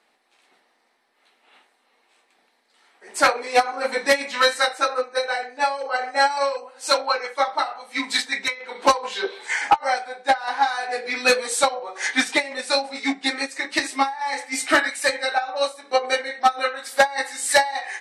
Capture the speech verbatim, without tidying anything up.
They tell me I'm living dangerous. I tell them that I know, I know. So what if I pop a few just to gain composure? I'd rather die high than be living sober. This game is over, you gimmicks could kiss my ass. These critics say that I lost it, but mimic my lyrics fast. It's sad.